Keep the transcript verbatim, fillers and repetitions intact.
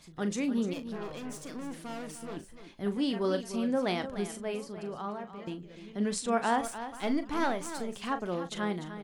On drinking it, he will instantly fall asleep, and we will obtain the lamp. His slaves will do all our bidding, and restore us and the palace to the capital of China.